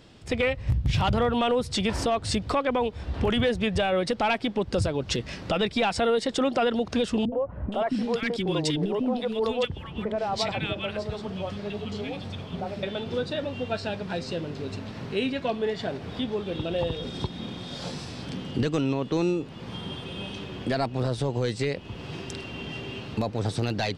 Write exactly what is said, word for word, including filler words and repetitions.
থেকে সাধারণ মানুষ, চিকিৎসক, শিক্ষক এবং পরিবেশবিদ যারা রয়েছে তারা কি প্রত্যাশা করছে, তাদের কি আশা রয়েছে, চলুন তাদের মুখ থেকে শুনবো তারা কি বলছে কি বলছে নতুন যে পৌরবোর্ড সেখানে আবার চেয়ারম্যান করেছে এবং প্রকাশ সাহাকে ভাইস চেয়ারম্যান করেছে, এই যে কম্বিনেশন কি বলবেন? মানে দেখুন, নতুন যারা প্রশাসক হয়েছে বা প্রশাসনের দায়িত্ব